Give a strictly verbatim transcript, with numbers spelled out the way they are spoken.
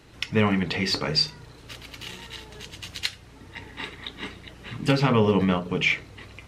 They don't even taste spice. It does have a little milk, which